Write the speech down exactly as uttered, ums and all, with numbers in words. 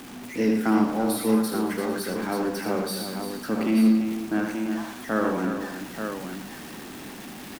They found all sorts of drugs at Howard's house: cocaine, meth, heroin, heroin.